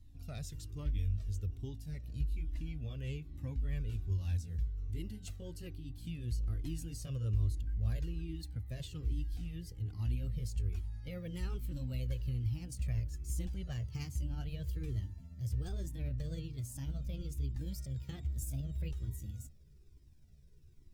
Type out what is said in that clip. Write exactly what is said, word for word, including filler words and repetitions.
Classics plugin is the Pultec E Q P one A Program Equalizer. Vintage Pultec E Qs are easily some of the most widely used professional E Qs in audio history. They are renowned for the way they can enhance tracks simply by passing audio through them, as well as their ability to simultaneously boost and cut the same frequencies.